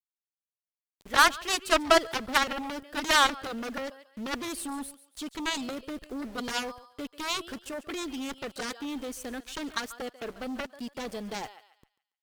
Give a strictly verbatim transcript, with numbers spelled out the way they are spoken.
राष्ट्रीय चंबल अभयारण्य घड़ियाल ते मगर, नदी सूस, चिकने लेपित ऊठ बलाव ते केईं खचोपड़ें दियें प्रजातियें दे संरक्षण आस्तै प्रबंधत कीता जंदा ऐ।